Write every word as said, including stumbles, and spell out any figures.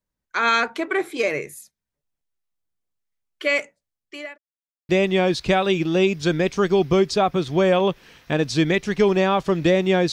Uh, ¿Qué prefieres? ¿Qué tirar? Danios Kelly leads Zoometrical, boots up as well, and it's Zoometrical now from Danios